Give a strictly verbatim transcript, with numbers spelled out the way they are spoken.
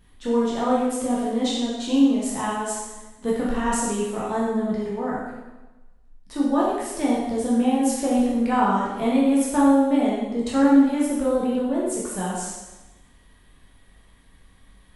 George Eliot's definition of genius as the capacity for unlimited work. To what extent does a man's faith in God and in his fellow men determine his ability to win success?